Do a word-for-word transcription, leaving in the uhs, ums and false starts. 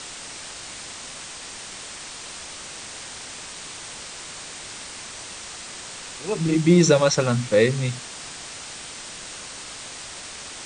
بيزا مثلا، فاهمني؟